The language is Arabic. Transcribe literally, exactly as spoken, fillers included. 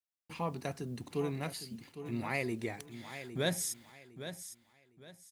بتاعت الدكتور النفسي المعالج يعني. بس بس بس